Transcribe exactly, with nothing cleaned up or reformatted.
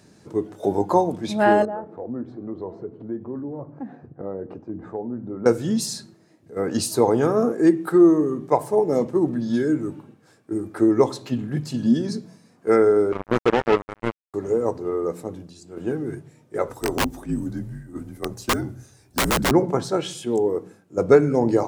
Un peu provocant, puisque voilà. La formule, c'est nos ancêtres les Gaulois, euh, qui était une formule de Lavis, euh, historien, et que parfois on a un peu oublié le, euh, que lorsqu'il l'utilise, euh, notamment dans le scolaire de la fin du dix-neuvième et, et après repris au début euh, du vingtième, il y avait de longs passages sur euh, la belle langue arabe.